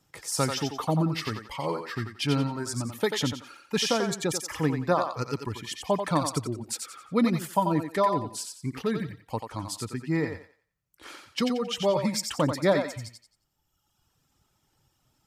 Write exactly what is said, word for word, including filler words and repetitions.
social commentary, poetry, journalism and fiction, the show's just cleaned up at the British Podcast Awards, winning five golds, including Podcast of the Year. George, well, he's twenty-eight.